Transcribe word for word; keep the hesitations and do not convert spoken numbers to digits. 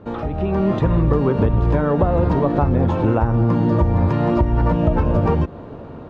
Creaking timber, we bid farewell to a famished land.